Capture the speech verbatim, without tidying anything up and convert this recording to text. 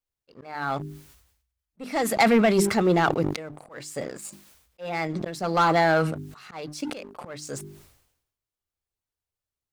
now, because everybody's coming out with their courses, and there's a lot of high ticket courses